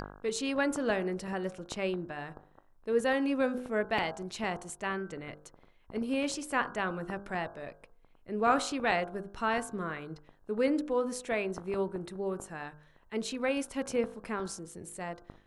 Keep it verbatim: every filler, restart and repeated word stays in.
but she went alone into her little chamber. There was only room for a bed and chair to stand in it, and here she sat down with her prayer book. And while she read with a pious mind, the wind bore the strains of the organ towards her, and she raised her tearful countenance and said,